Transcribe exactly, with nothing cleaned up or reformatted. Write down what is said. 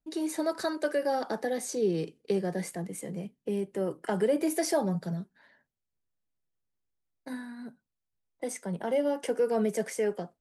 最近その監督が新しい映画出したんですよね。えっと、あ、グレイテストショーマンかな。あー確かに、あれは曲がめちゃくちゃ良かった。